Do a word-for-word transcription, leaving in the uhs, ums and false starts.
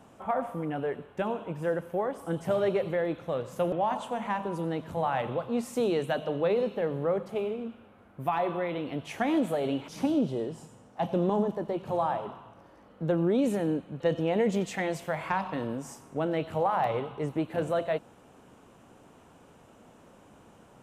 apart from another, don't exert a force until they get very close. So watch what happens when they collide. What you see is that the way that they're rotating, vibrating, and translating changes at the moment that they collide. The reason that the energy transfer happens when they collide is because, like I